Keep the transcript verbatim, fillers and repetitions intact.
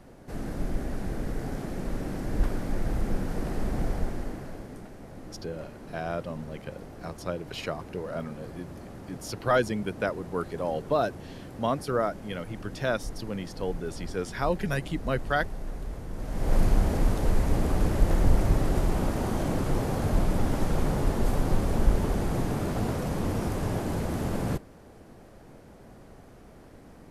To add on like a outside of a shop door. I don't know. It, it's surprising that that would work at all. But Montserrat, you know, he protests when he's told this. He says, "How can I keep my practice?"